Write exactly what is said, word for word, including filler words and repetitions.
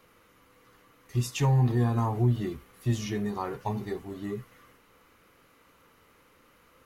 Christian-André Alain Rouyer, fils du général André Rouyer.